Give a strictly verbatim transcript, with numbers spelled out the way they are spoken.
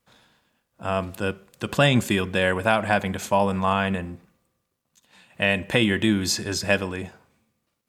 um, the the playing field there without having to fall in line and and pay your dues as heavily.